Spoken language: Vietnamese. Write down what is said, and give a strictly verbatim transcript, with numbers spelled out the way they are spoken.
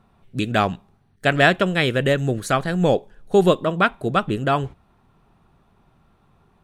Biển động. Cảnh báo trong ngày và đêm mùng sáu tháng một, khu vực Đông Bắc của Bắc Biển Đông